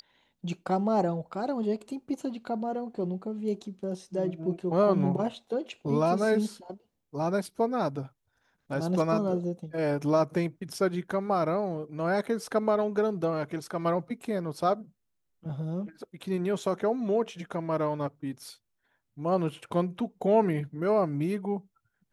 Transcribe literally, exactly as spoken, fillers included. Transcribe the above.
De camarão. Cara, onde é que tem pizza de camarão? Que eu nunca vi aqui pela cidade, porque eu como Mano, bastante pizza, lá na, assim, es- sabe? lá na Esplanada. Na Lá na Esplanada, Esplanada tem. é, lá tem pizza de camarão. Não é aqueles camarão grandão, é aqueles camarão pequenos, sabe? Aham. Pizza pequenininho, só que é um monte de camarão na pizza. Mano, quando tu come, meu amigo.